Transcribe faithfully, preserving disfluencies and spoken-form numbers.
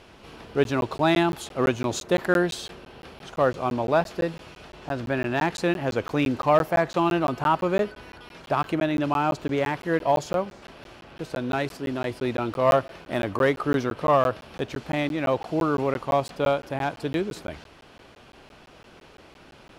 Original clamps, original stickers. This car is unmolested. Hasn't been in an accident. Has a clean Carfax on it on top of it. Documenting the miles to be accurate also. Just a nicely, nicely done car and a great cruiser car that you're paying, you know, a quarter of what it costs to, to, have, to do this thing.